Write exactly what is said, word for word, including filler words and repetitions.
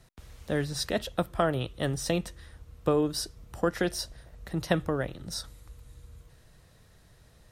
There is a sketch of Parny in Sainte-Beuve's Portraits contemporains.